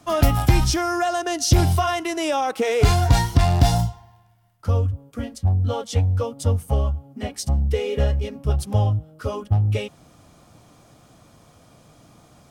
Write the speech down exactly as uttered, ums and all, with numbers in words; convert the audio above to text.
Fun and feature elements you'd find in the arcade. Code, print, logic, auto for next data inputs, more code, game.